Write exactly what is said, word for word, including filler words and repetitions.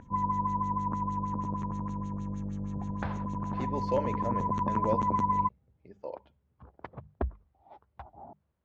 People saw me coming and welcomed me, he thought.